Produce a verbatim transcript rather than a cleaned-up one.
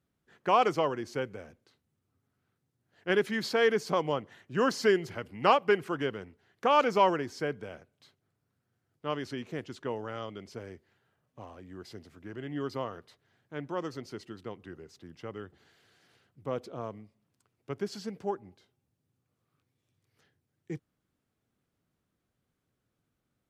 God has already said that. And if you say to someone, your sins have not been forgiven, God has already said that. Now, obviously, you can't just go around and say, ah, oh, your sins are forgiven and yours aren't. And brothers and sisters, don't do this to each other. But, um, but this is important.